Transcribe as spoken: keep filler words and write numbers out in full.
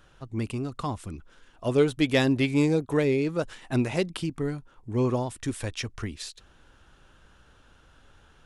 making a coffin. Others began digging a grave, and the head keeper rode off to fetch a priest.